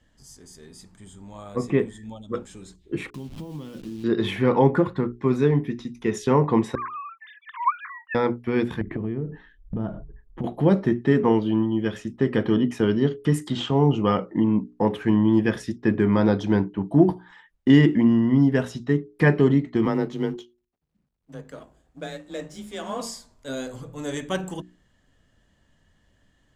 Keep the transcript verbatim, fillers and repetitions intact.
C'est c'est c'est plus ou moins c'est OK. plus ou moins la Bah, même chose. je comprends ma je je vais encore te poser une petite question comme ça un peu très curieux. Bah, pourquoi tu étais dans une université catholique? Ça veut dire qu'est-ce qui change, bah, une entre une université de management tout court et une université catholique de management? D'accord. Ben, la différence, euh, on n'avait pas de cours